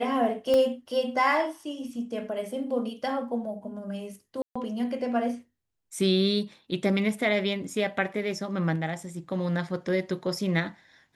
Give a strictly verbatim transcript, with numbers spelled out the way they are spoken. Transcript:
a ver qué, qué tal, si, si te parecen bonitas o como, como me des tu opinión, ¿qué te parece? Sí, y también estaría bien si aparte de eso me mandaras así como una foto de tu cocina